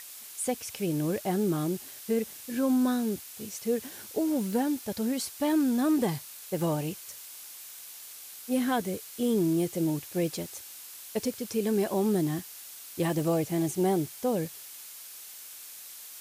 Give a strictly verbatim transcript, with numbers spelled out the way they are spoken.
Sex kvinnor, en man. Hur romantiskt, hur oväntat och hur spännande det varit. Jag hade inget emot Bridget. Jag tyckte till och med om henne. Jag hade varit hennes mentor.